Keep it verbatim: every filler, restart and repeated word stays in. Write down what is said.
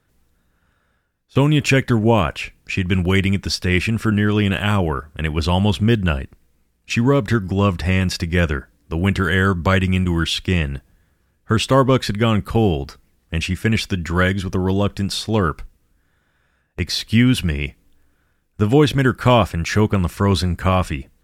Sonia checked her watch. She'd been waiting at the station for nearly an hour, and it was almost midnight. She rubbed her gloved hands together, the winter air biting into her skin. Her Starbucks had gone cold, and she finished the dregs with a reluctant slurp. "Excuse me." The voice made her cough and choke on the frozen coffee.